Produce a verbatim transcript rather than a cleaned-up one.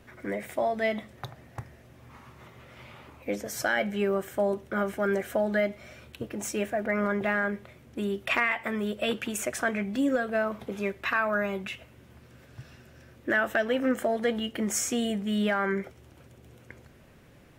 when they're folded. Here's a side view of, fold, of when they're folded. You can see if I bring one down, the cat and the A P six hundred D logo with your power edge. Now if I leave them folded, you can see the um,